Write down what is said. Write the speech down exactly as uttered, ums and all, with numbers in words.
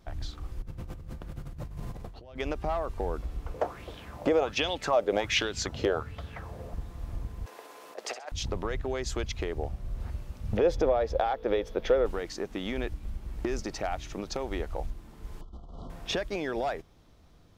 Plug in the power cord. Give it a gentle tug to make sure it's secure. Attach the breakaway switch cable. This device activates the trailer brakes if the unit is detached from the tow vehicle. Checking your light.